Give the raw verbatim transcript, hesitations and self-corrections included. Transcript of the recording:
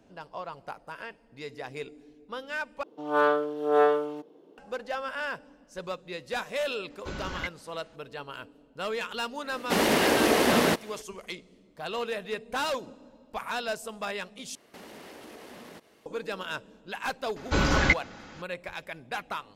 Dan orang tak taat, dia jahil. Mengapa berjamaah? Sebab dia jahil keutamaan salat berjamaah. Law ya'lamuna ma fi was-subhi. Kalau dia dia tahu pahala sembahyang isya berjamaah, la atauhu awwal, mereka akan datang